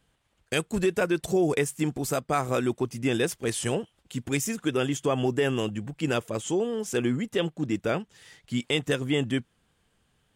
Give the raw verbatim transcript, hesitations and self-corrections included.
Un coup d'état de trop, estime pour sa part le quotidien L'Expression, qui précise que dans l'histoire moderne du Burkina Faso, c'est le huitième coup d'état qui intervient depuis